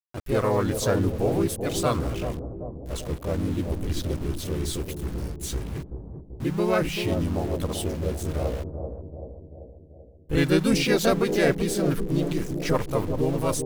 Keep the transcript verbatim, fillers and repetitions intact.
от первого лица любого из персонажей, поскольку они либо преследуют свои собственные цели, либо вообще не могут рассуждать здраво. Предыдущие события описаны в книге «Чертов дом.